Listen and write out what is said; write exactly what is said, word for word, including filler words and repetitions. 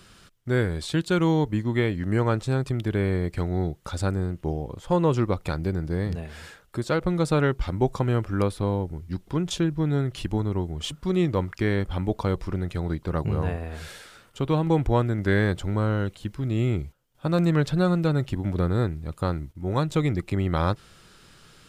네, 실제로 미국의 유명한 찬양팀들의 경우 가사는 뭐 서너 줄밖에 안 되는데 네. 그 짧은 가사를 반복하며 불러서 뭐 육 분, 칠 분은 기본으로 뭐 십 분이 넘게 반복하여 부르는 경우도 있더라고요. 네. 저도 한번 보았는데 정말 기분이 하나님을 찬양한다는 기분보다는 약간 몽환적인 느낌이 많